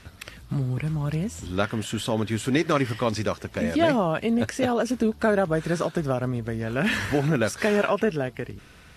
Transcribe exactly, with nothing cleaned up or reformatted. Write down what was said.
Môre Marius. Lekker om so saam met jou so net na die vakansiedag te kuier, ja, nee? En ek sê al is dit hoe koud daar buite, is altyd warm hier by julle. Wonderlik. Kuier altyd lekker hier.